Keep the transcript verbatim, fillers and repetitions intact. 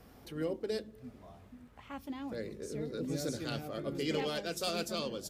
To reopen it? Half an hour, Right, it sir. was, it was in a half hour. Okay, you know what, that's all, that's all it was.